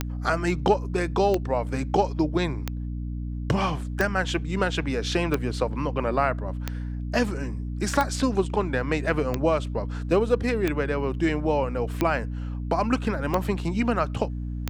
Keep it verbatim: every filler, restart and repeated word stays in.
and they got their goal, bruv. They got the win, bruv. That man should, you man should be ashamed of yourself. I'm not gonna lie, bruv. Everton, it's like Silva's gone there and made Everton worse, bruv. There was a period where they were doing well and they were flying, but I'm looking at them, I'm thinking, you men are top